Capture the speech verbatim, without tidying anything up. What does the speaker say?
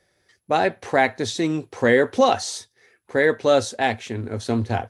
by practicing Prayer Plus, Prayer Plus action of some type.